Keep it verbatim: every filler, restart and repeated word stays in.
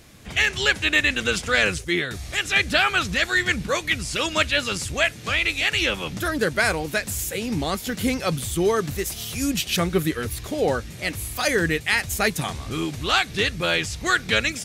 and lifted it into the stratosphere. And Saitama's never even broken so much as a sweat fighting any of them. During their battle, that same Monster King absorbed this huge chunk of the Earth's core and fired it at Saitama, who blocked it by squirt gunning